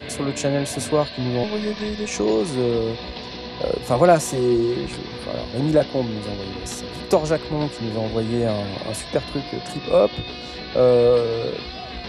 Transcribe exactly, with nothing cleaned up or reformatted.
sur le channel ce soir qui nous ont envoyé des, des choses. Enfin euh, euh, voilà, c'est voilà, Rémi Lacombe nous a envoyé ça. Victor Jacquemont qui nous a envoyé un, un super truc trip hop. Euh,